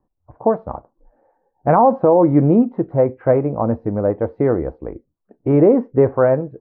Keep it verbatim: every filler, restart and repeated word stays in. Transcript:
Of course not. And also, you need to take trading on a simulator seriously. It is different